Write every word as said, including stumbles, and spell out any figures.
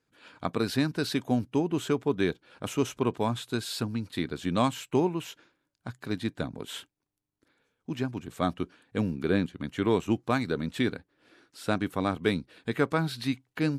Apresenta-se com todo o seu poder. As suas propostas são mentiras e nós, tolos, acreditamos. O diabo, de fato, é um grande mentiroso, o pai da mentira. Sabe falar bem, é capaz de cantar